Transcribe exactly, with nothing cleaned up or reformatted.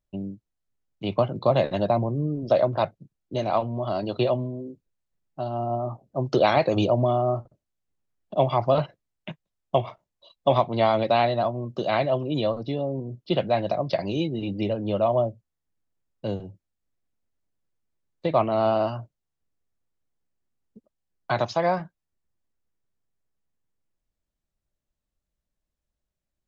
Ừ. Thì có có thể là người ta muốn dạy ông thật, nên là ông hả, nhiều khi ông ờ, ông tự ái tại vì ông ờ, ông học á, ông ông học nhờ người ta nên là ông tự ái nên ông nghĩ nhiều, chứ chứ thật ra người ta cũng chả nghĩ gì gì đâu nhiều đâu ông ơi. Ừ. Thế còn ờ, à đọc sách á.